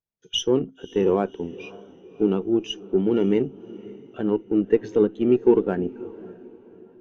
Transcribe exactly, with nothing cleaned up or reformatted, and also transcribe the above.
Són heteroàtoms, coneguts comunament en el context de la química orgànica.